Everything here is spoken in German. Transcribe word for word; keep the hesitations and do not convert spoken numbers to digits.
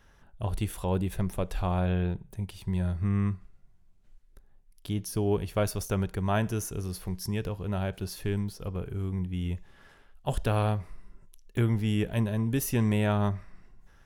Auch die Frau, die femme fatale, denke ich mir, hm, geht so. Ich weiß, was damit gemeint ist. Also es funktioniert auch innerhalb des Films, aber irgendwie auch da irgendwie ein, ein bisschen mehr